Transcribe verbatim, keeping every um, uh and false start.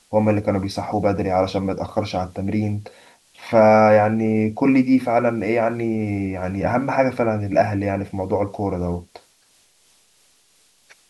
هم اللي كانوا بيصحوه بدري علشان ما يتأخرش على التمرين. فيعني كل دي فعلا ايه يعني، يعني اهم حاجة فعلا الاهل يعني في موضوع الكورة دوت.